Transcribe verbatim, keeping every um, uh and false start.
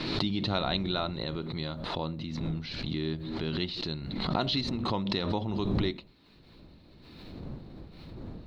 digital eingeladen. Er wird mir von diesem Spiel berichten. Anschließend kommt der Wochenrückblick.